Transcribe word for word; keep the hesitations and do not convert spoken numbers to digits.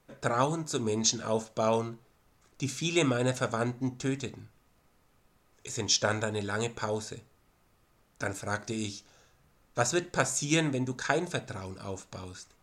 Vertrauen zu Menschen aufbauen, die viele meiner Verwandten töteten. Es entstand eine lange Pause. Dann fragte ich, was wird passieren, wenn du kein Vertrauen aufbaust?